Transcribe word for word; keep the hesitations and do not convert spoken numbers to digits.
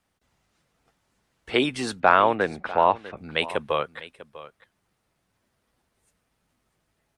Pages bound in cloth make a book.